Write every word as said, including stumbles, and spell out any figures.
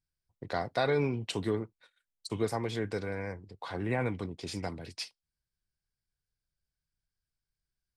그러니까 다른 조교, 조교 사무실들은 관리하는 분이 계신단 말이지.